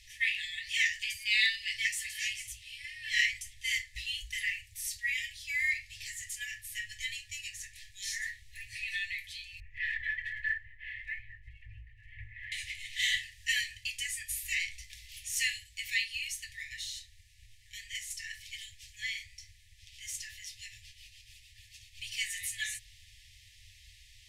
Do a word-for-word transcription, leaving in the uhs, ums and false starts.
Because it's not